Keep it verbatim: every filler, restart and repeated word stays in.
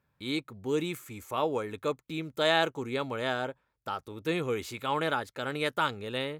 एक बरी FIFA world cup team तयार करुंया म्हळ्यार तातूंतय हळशिकावणें राजकारण येता हांगेले?